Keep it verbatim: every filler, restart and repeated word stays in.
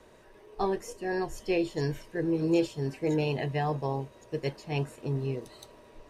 All external stations for munitions remain available with the tanks in use.